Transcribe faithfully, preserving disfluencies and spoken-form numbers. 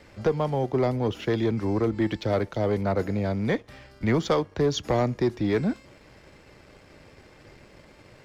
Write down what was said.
අද මම ඕගොල්ලන්ව Australian rural beauty චාරිකාවෙන් අරගෙන යන්නේ නිව් සවුත් වේල්ස් ප්‍රාන්තයේ තියෙන